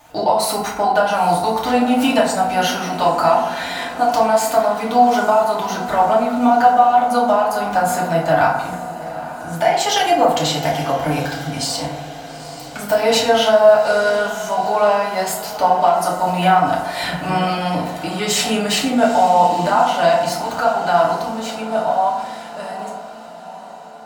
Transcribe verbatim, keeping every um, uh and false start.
u osób po udarze mózgu, której nie widać na pierwszy rzut oka, natomiast stanowi duży, bardzo duży problem i wymaga bardzo, bardzo intensywnej terapii. Zdaje się, że nie było wcześniej takiego projektu w mieście. Zdaje się, że w ogóle jest to bardzo pomijane. Jeśli myślimy o udarze i skutkach udaru, to myślimy o